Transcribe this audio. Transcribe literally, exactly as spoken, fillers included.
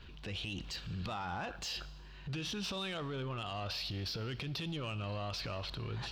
the heat. But this is something I really want to ask you, so we continue on, I'll ask afterwards.